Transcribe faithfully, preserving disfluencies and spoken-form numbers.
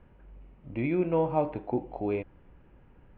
Do you know how to cook Kuih?